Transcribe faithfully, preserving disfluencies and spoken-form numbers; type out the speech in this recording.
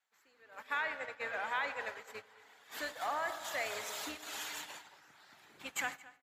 receive it, or how you're going to give it, or how you're going to receive it. So all you say is keep, keep trusting.